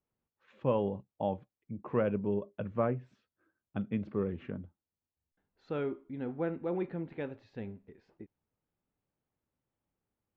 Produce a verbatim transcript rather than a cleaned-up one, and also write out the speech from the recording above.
full of incredible advice and inspiration. So, you know, when when we come together to sing, it's, it's